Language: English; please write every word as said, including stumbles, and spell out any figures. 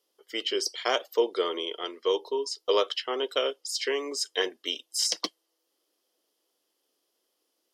Features Pat Fulgoni on vocals, electronica, strings and beats.